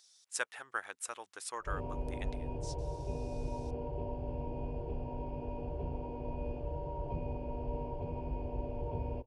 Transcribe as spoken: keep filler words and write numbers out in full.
September had settled disorder among the Indians.